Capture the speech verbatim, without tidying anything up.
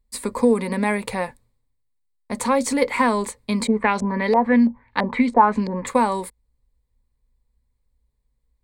for corn in America, a title it held in two thousand eleven and two thousand twelve.